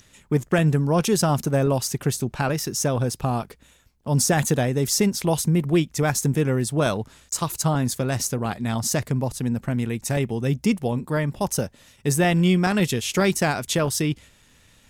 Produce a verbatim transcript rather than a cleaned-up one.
With Brendan Rodgers after their loss to Crystal Palace at Selhurst Park on Saturday. They've since lost midweek to Aston Villa as well. Tough times for Leicester right now, second bottom in the Premier League table. They did want Graham Potter as their new manager straight out of Chelsea.